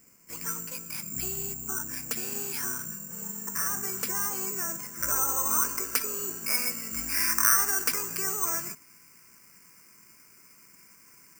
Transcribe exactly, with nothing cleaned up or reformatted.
We gon' get that people, people. I've been trying not to go off the deep end. I don't think you want it.